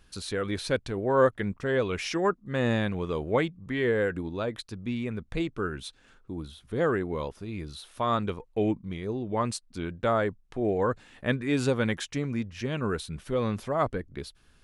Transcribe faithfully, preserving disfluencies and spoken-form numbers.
necessarily set to work and trail a short man with a white beard who likes to be in the papers, who is very wealthy, is fond of oatmeal, wants to die poor, and is of an extremely generous and philanthropic disposition.